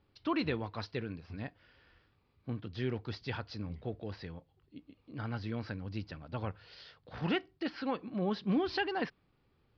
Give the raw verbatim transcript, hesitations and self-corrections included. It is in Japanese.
一人で沸かしてるんですね。ほんとじゅうろく、なな、はちの高校生をななじゅうよんさいのおじいちゃんが。だからこれってすごいもう申し訳ないです。